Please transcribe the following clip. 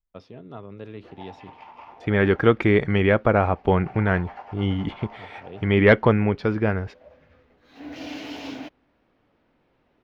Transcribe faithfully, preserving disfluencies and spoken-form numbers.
¿Pasión? ¿A dónde elegirías ir? Sí, mira, yo creo que me iría para Japón un año y, Ok. y me iría con muchas ganas.